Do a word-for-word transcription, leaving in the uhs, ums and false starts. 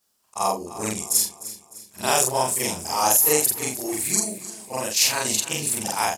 I will win it. And that's one thing I say to people, if you want to challenge anything that I